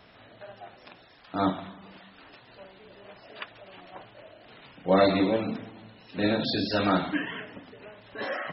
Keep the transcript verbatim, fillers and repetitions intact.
Ah. واجب لنفس الزمان.